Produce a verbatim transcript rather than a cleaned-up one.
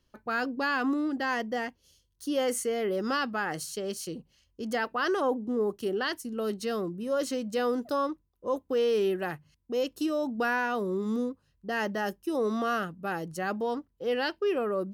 ìjàpá gbá a mú dáadáa kí ẹsẹ̀ rẹ̀ má bàa ṣẹ̀ṣẹ̀. ìjàpá náà gun òkè láti lọ jẹun. bí ó ṣe jẹun tán ó pe èèrà pé kí ó gbá òun mú dáadáa kí òun má bàa jábọ́. èèrà pìrọ̀rọ̀